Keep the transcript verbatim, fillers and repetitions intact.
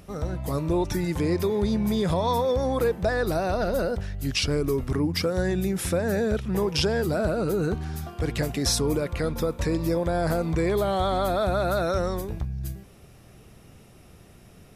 Quando ti vedo in migliore bella, il cielo brucia e l'inferno gela, perché anche il sole accanto a te gli è una candela.